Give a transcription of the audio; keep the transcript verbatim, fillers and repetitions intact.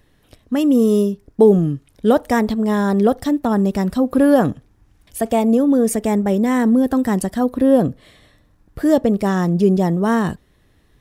ไม่มีปุ่มลดการทำงานลดขั้นตอนในการเข้าเครื่องสแกนนิ้วมือสแกนใบหน้าเมื่อต้องการจะเข้าเครื่องเพื่อเป็นการยืนยันว่า